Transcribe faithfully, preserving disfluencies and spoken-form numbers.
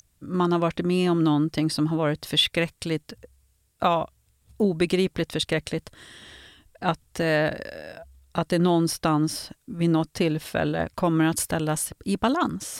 man har varit med om någonting som har varit förskräckligt, ja, obegripligt förskräckligt, att, eh, att det någonstans vid något tillfälle kommer att ställas i balans.